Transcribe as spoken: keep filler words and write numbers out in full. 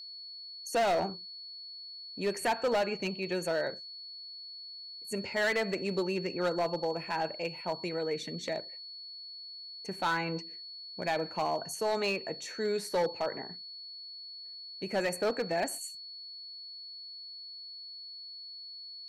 So you accept the love you think you deserve. It's imperative that you believe that you're lovable to have a healthy relationship, to find what I would call a soulmate, a true soul partner. Because I spoke of this,